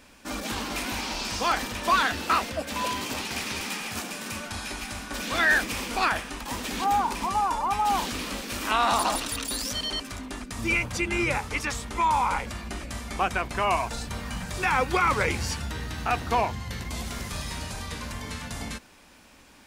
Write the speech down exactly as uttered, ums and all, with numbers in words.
Fire! Fire! Ow! Fire! Fire! Ah! The engineer is a spy! But of course. No worries! Of course.